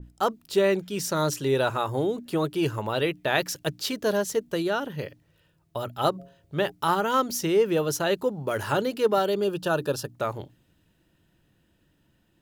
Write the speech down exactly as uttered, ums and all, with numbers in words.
अब चैन की साँस ले रहा हूँ क्योंकि हमारे टैक्स अच्छी तरह से तैयार हैं और अब मैं आराम से व्यवसाय को बढ़ाने के बारे में विचार कर सकता हूँ।